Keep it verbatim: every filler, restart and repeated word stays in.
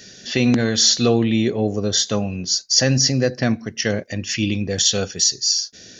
Fingers slowly over the stones, sensing their temperature and feeling their surfaces.